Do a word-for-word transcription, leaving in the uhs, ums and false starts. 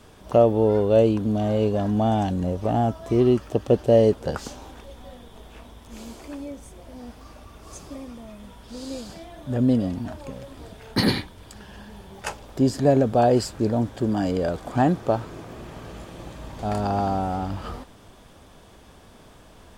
Tabo gai maega mane va tirita patatas. Can you uh, explain the meaning? The meaning, okay. These lullabies belong to my uh, grandpa. Uh,